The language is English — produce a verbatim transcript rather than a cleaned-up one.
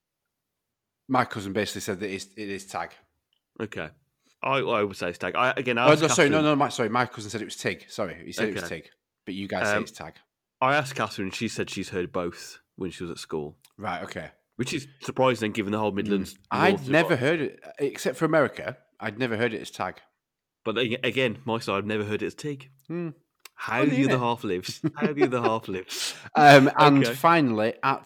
My cousin basically said that it is, it is Tag. Okay. I, I would say it's Tag. I, again, I oh, no, sorry, no, no, my, sorry. My cousin said it was Tig. Sorry, he said okay. it was Tig. But you guys um, say it's Tag. I asked Catherine, and she said she's heard both when she was at school. Right, okay. Which is surprising, given the whole Midlands. Mm. I'd never heard it, except for America, I'd never heard it as Tag. But again, my side, I've never heard it as Tig. Mm. How the other half lives. How the other half lives. Um, and okay. finally, at